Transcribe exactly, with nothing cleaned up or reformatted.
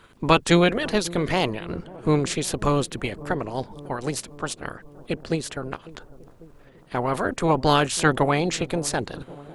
But to admit his companion, whom she supposed to be a criminal, or at least a prisoner, it pleased her not. However, to oblige Sir Gawain, she consented,